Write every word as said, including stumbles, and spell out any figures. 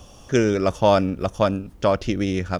คือละครละครจอทีวีครับ